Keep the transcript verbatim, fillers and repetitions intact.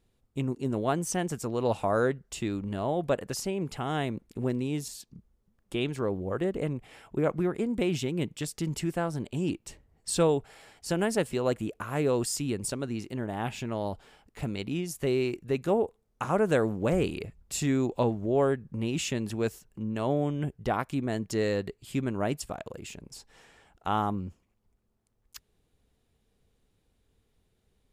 in in the one sense, it's a little hard to know, but at the same time, when these games were awarded, and we were, we were in Beijing just in two thousand eight. So sometimes I feel like the I O C and some of these international committees, they they go out of their way to award nations with known, documented human rights violations. Um,